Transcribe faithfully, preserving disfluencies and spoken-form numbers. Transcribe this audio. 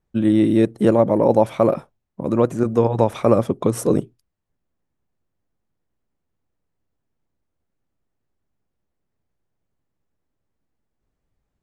اللي يت- يلعب على أضعف حلقة. هو دلوقتي زد هو أضعف حلقة في القصة دي.